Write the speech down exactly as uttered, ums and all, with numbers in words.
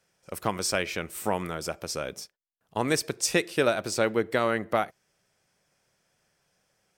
of conversation from those episodes. On this particular episode, we're going back